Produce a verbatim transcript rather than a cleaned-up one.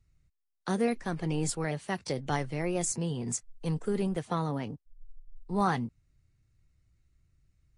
Other companies were affected by various means, including the following. one.